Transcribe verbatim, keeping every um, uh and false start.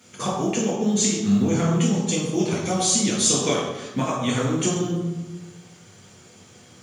確保中國公司唔會向中國政府提交私人數據，密合而向中